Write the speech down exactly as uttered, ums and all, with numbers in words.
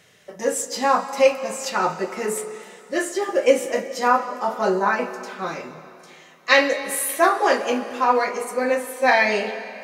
This job, take this job, because this job is a job of a lifetime. And someone in power is going to say,